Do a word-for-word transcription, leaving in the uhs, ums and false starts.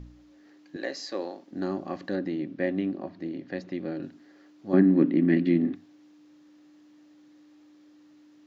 Less so now after the banning of the festival, one would imagine.